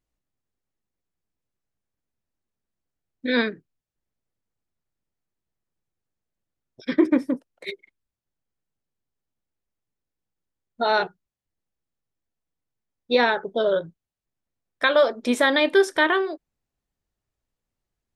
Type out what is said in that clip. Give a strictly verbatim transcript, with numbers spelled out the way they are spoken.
Hmm. Ah, ya, betul. Kalau di sana itu sekarang